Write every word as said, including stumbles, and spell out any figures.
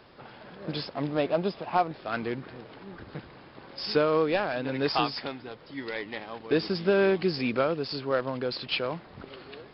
I'm just, I'm make, I'm just having fun, dude. So yeah, and then this is. Comes up to you right now. This is the gazebo. This is where everyone goes to chill.